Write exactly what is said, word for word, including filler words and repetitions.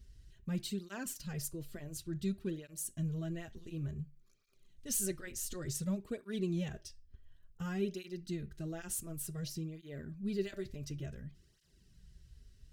My two last high school friends were Duke Williams and Lynette Lehman. This is a great story, so don't quit reading yet. I dated Duke the last months of our senior year. We did everything together.